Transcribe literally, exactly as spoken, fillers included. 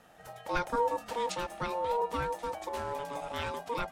La conductrice attualmente anche il timore del reale